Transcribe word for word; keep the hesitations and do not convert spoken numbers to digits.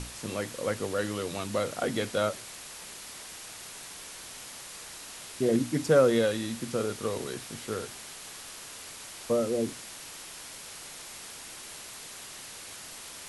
than like like a regular one, but I get that. Yeah, you could tell. Yeah, you could tell they're throwaways for sure. But like,